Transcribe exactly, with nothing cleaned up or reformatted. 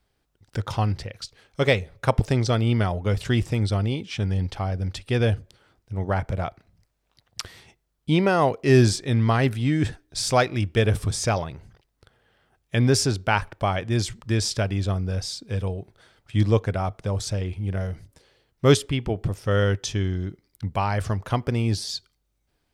the context. Okay, a couple things on email. We'll go three things on each and then tie them together. Then we'll wrap it up. Email is, in my view, slightly better for selling. And this is backed by, there's, there's studies on this. It'll, if you look it up, they'll say, you know, most people prefer to buy from companies